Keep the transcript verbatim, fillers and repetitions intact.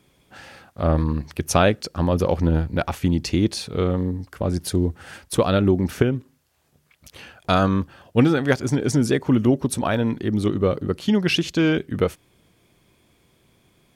ähm, gezeigt, haben also auch eine, eine Affinität ähm, quasi zu, zu analogen Film. Ähm, und es ist, ist, eine, ist eine sehr coole Doku, zum einen eben so über, über Kinogeschichte, über